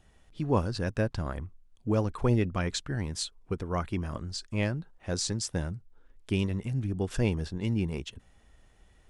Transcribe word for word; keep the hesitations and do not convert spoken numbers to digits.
He was, at that time, well acquainted by experience with the Rocky Mountains and has since then gained an enviable fame as an Indian agent.